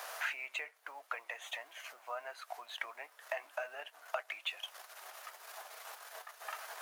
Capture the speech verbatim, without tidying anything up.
featured two contestants, one a school student and other a teacher.